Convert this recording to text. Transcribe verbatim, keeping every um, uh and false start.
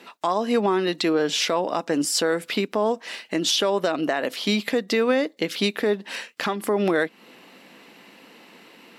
All he wanted to do is show up and serve people and show them that if he could do it, if he could come from where